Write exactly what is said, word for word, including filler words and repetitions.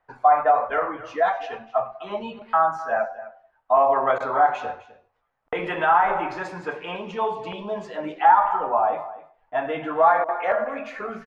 to find out their rejection of any concept of a resurrection. They denied the existence of angels, demons, and the afterlife, and they derived every truth